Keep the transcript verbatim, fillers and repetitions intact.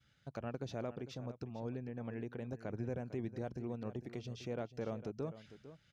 ಕರ್ನಾಟಕ ಶಾಲಾ ಪರೀಕ್ಷೆ ಮತ್ತು ಮೌಲ್ಯ ನಿರ್ಣಯ ಮಂಡಳಿ ಕಡೆಯಿಂದ ಕರೆದಿದ್ದಾರೆ ಅಂತ ವಿದ್ಯಾರ್ಥಿಗಳು ಒಂದು ನೋಟಿಫಿಕೇಶನ್ ಶೇರ್ ಆಗ್ತಾ ಇರುವಂತದ್ದು.